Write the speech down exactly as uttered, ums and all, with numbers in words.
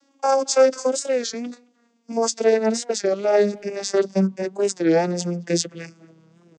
Outside conversation, mostrare specialized in a certain equestrianism discipline.